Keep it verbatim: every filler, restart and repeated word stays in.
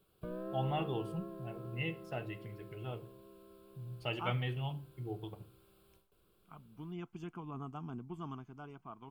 Onlar da olsun. Yani niye sadece ikimiz yapıyoruz abi? Sadece ben Abi, mezun oldum gibi okuldan. abi bunu yapacak olan adam hani bu zamana kadar yapardı.